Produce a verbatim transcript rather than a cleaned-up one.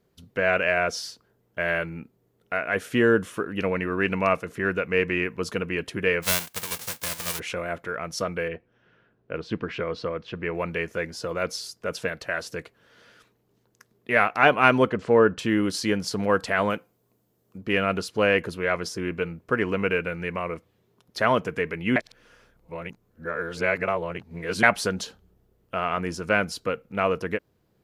badass, and I, I feared for you know when you were reading them off, I feared that maybe it was going to be a two day event, but it looks like they have another show after on Sunday at a super show, so it should be a one day thing. So that's that's fantastic. Yeah, I'm I'm looking forward to seeing some more talent being on display, because we obviously we've been pretty limited in the amount of talent that they've been using. Is absent uh, on these events, but now that they're getting